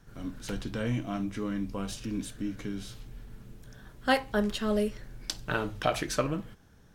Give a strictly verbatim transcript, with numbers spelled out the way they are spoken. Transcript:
Um, so today I'm joined by student speakers. Hi, I'm Charlie. And Patrick Sullivan.